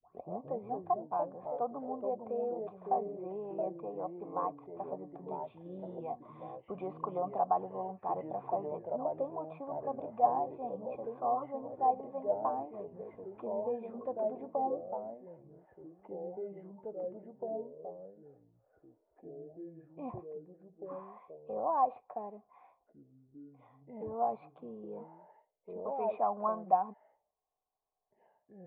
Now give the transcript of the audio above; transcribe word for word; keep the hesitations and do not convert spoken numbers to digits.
Muita janta paga. Todo mundo ia ter o que fazer, ia ter ó, pilates para fazer todo dia, podia escolher um trabalho voluntário para fazer. Não tem motivo para brigar, gente. É só organizar e viver em paz. Porque viver junto é tudo de bom. Porque viver junto é tudo de bom. É. Eu acho, cara. Eu acho que ia. Tipo, fechar um andar.